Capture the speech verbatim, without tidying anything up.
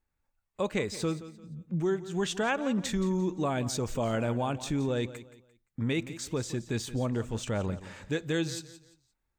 Okay, so we're we're straddling two lines so far, and I want to like make explicit this wonderful straddling. There's